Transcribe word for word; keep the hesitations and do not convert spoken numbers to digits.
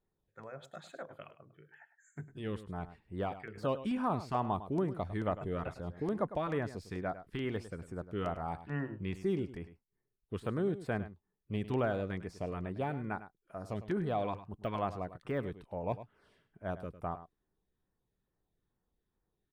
että voi ostaa seuraavan pyörän. Just näin. Ja kyllä, se on ihan sama, kuinka hyvä pyörä se on, kuinka paljon sä siitä fiilistelet sitä pyörää, mm. niin silti, kun sä myyt sen, niin tulee jotenkin sellainen jännä, se on tyhjä olo, mutta tavallaan sellainen aika kevyt olo. Ja tota,